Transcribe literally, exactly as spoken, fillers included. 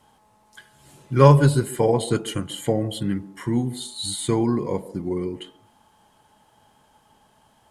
Love is a force that transforms and improves the soul of the world.